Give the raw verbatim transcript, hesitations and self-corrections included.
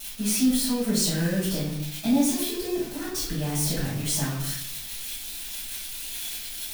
You seemed so reserved and, and as if you didn't want to be asked about yourself.